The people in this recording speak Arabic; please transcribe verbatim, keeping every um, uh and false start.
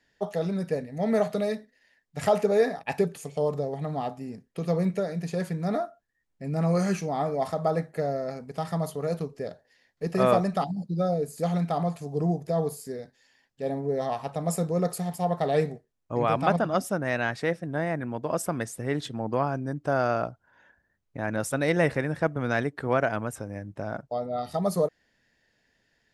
كلمني تاني. المهم رحت انا ايه، دخلت بقى ايه عاتبته في الحوار ده واحنا معديين، قلت له طب انت انت شايف ان انا ان انا وحش وع- واخبي عليك آه، بتاع خمس ورقات وبتاع، انت ينفع اللي اه. انت عملته ده، الصياح اللي انت عملته في الجروب وبتاع والس... يعني حتى مثلا بيقول لك صاحب صاحبك على عيبه، هو انت انت عامة عملت كده. اصلا يعني انا شايف ان هي يعني الموضوع اصلا ما يستاهلش موضوع ان انت، يعني اصلا ايه اللي هيخليني اخبي من عليك ورقة مثلا؟ يعني انت وانا خمس ورقات